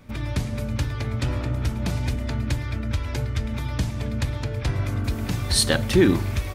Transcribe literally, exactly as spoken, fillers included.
Step two.